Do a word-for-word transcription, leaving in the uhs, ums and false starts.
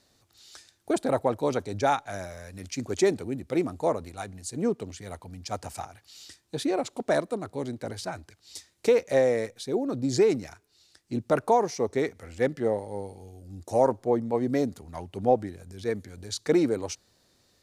Questo era qualcosa che già eh, nel Cinquecento, quindi prima ancora di Leibniz e Newton, si era cominciato a fare. E si era scoperta una cosa interessante, che eh, se uno disegna il percorso che, per esempio, un corpo in movimento, un'automobile ad esempio, descrive lo